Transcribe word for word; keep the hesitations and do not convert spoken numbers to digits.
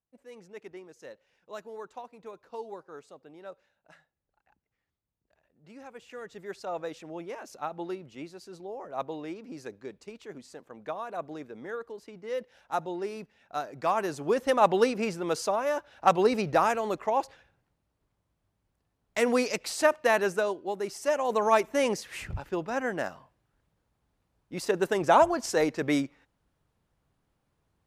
things Nicodemus said. Like when we're talking to a coworker or something, you know, do you have assurance of your salvation? Well, yes, I believe Jesus is Lord. I believe He's a good teacher who's sent from God. I believe the miracles He did. I believe uh, God is with Him. I believe He's the Messiah. I believe He died on the cross. And we accept that as though, well, they said all the right things. Whew, I feel better now. You said the things I would say to be